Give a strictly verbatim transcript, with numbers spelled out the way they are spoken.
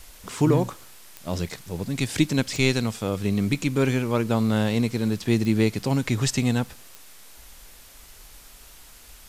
Ik voel mm. ook, als ik bijvoorbeeld een keer frieten heb gegeten of, of in een Bikkie-burger, waar ik dan uh, één keer in de twee, drie weken toch een keer goestingen heb.